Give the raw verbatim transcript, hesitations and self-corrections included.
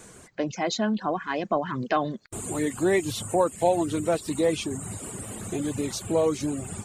並且商討下一步行動。We agreed to support Poland's investigation into the explosion.